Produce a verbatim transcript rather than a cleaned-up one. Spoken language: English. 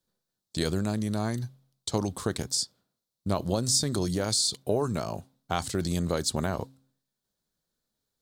The other ninety-nine, total crickets. Not one single yes or no after the invites went out.